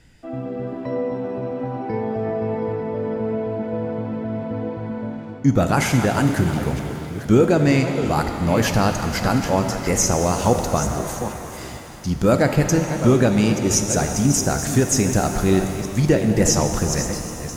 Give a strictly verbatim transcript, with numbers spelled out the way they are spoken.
Überraschende Ankündigung. Burgermay wagt Neustart am Standort Dessauer Hauptbahnhof. Die Burgerkette Burgermay ist seit Dienstag, vierzehnten April, wieder in Dessau präsent.